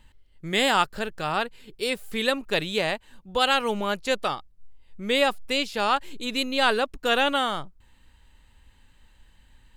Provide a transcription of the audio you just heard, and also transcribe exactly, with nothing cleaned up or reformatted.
में आखरकार एह् फिल्म करियै बड़ा रोमांचत आं! में हफ्तें शा इ'दी निहालप करा ना आं।